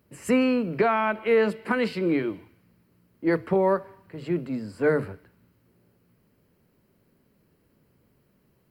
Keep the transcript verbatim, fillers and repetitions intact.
See, God is punishing you. You're poor because you deserve it.